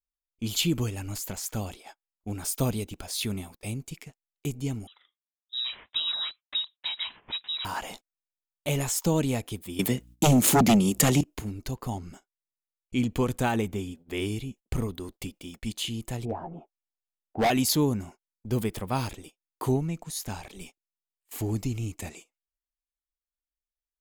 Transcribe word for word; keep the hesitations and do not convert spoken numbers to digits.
Il cibo è la nostra storia, una storia di passione autentica e di amore. È la storia che vive in food in italy punto com, il portale dei veri prodotti tipici italiani. Quali sono? Dove trovarli? Come gustarli? Food in Italy.